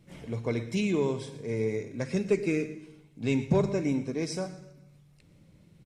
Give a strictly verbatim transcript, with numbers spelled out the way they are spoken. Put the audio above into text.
los colectivos, eh, la gente que le importa, le interesa